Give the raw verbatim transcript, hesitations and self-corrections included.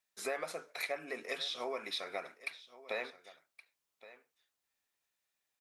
زي مثلا تخلي القرش هو اللي يشغلك. فاهم؟